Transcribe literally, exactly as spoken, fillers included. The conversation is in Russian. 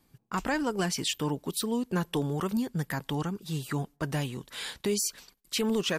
А правило гласит, что руку целуют на том уровне, на котором ее подают. То есть чем лучше